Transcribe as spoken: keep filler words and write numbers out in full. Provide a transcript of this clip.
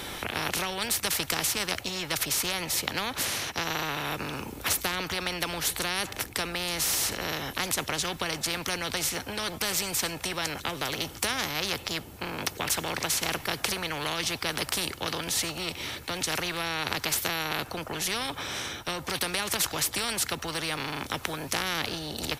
raons d'eficàcia i d'eficiència. Està àmpliament demostrat que més anys de presó, per exemple, no desincentiven el delicte, i aquí qualsevol recerca criminològica d'aquí o d'on sigui arriba a aquesta conclusió, però també altres qüestions que podríem apuntar, i